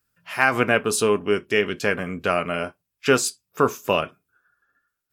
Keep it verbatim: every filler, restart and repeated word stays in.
have an episode with David Tennant and Donna just for fun.